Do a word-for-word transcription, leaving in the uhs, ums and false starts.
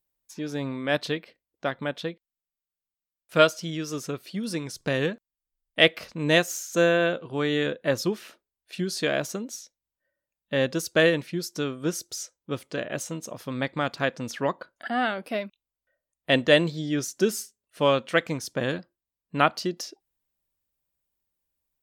He's using magic, dark magic. First he uses a fusing spell. Ek nesse roe esuf, fuse your essence. Uh, this spell infused the wisps with the essence of a magma titan's rock. Ah, okay. And then he used this for a tracking spell. Natit